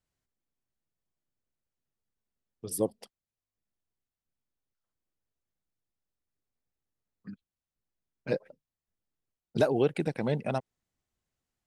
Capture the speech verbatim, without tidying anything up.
بالظبط. لا، وغير كده كمان انا